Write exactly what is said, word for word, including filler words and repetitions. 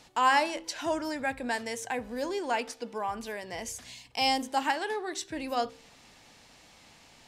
I totally recommend this. I really liked the bronzer in this, and the highlighter works pretty well.